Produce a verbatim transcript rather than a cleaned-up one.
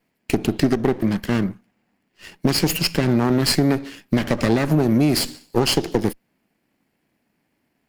και το τι δεν πρέπει να κάνουμε. Μέσα στους κανόνες είναι να καταλάβουμε εμείς ως εκπαιδευτικοί